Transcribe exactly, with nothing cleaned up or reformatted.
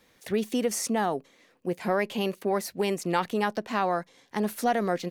Three feet of snow, with hurricane-force winds knocking out the power and a flood emergence